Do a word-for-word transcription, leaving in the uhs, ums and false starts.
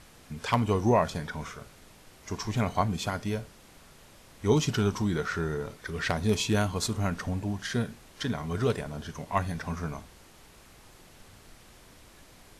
嗯，他们叫入二线城市，就出现了环比下跌。尤其值得注意的是，这个陕西的西安和四川的成都这这两个热点的这种二线城市呢，